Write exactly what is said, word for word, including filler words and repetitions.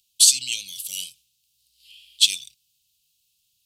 See me on my phone, chilling.